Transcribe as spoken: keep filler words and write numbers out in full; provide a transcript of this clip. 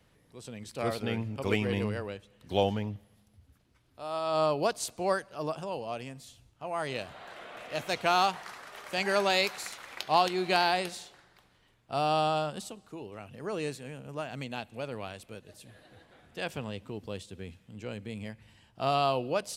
Glistening star. Glistening, gleaming, airwaves. Gloaming. Uh, what sport? Hello, audience. How are you? Ithaca, Finger Lakes, all you guys. Uh, it's so cool around here. It really is. I mean, not weather-wise, but it's definitely a cool place to be. Enjoy being here. Uh, what's